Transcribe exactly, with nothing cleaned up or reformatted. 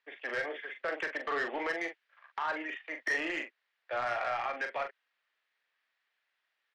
της κυβέρνησης ήταν και την προηγούμενη αλυσιτεή ανεπάρκεια